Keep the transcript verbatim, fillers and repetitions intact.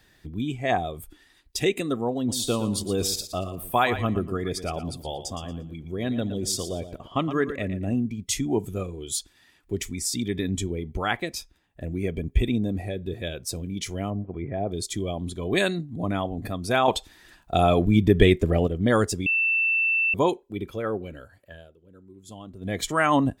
We have taken the Rolling Stones list of five hundred greatest albums of all time, and we randomly select one hundred ninety-two of those, which we seeded into a bracket, and we have been pitting them head to head. So in each round, what we have is two albums go in, one album comes out. Uh, we debate the relative merits of each vote. We declare a winner. Uh, the winner moves on to the next round.